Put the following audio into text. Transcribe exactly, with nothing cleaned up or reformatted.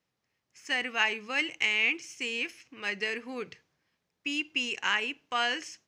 survival and safe motherhood, P P I pulse